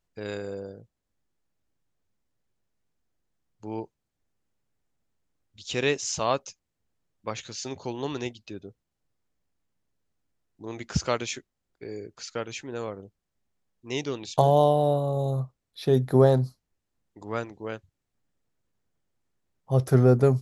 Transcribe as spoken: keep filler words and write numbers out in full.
Ee, bu bir kere saat başkasının koluna mı ne gidiyordu? Bunun bir kız kardeşi e, kız kardeşi mi ne vardı? Neydi onun ismi? Aa, şey Gwen, Gwen Gwen. hatırladım.